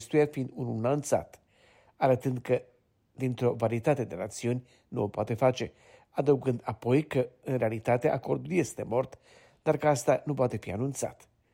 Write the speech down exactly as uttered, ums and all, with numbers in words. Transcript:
acestuia fiind unul înălțat, arătând că dintr-o varietate de națiuni nu o poate face, adăugând apoi că în realitate acordul este mort, dar că asta nu poate fi anunțat.